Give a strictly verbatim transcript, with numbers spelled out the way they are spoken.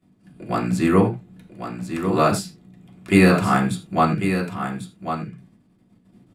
one zero, one zero plus beta times one beta times one.